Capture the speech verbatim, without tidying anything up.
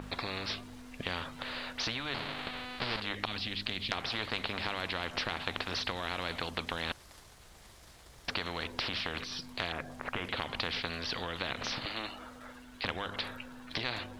Close. Yeah. So you would, you would obviously your skate shop, so you're thinking, how do I drive traffic to the store? How do I build the brand? Give away t-shirts at skate competitions or events. Mm-hmm. And it worked. Yeah.